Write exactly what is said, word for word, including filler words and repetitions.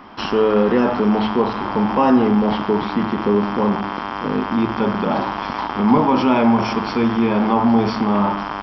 ряд московських компаній, Moscow City Telephone і так далі. Ми вважаємо, що це є навмисна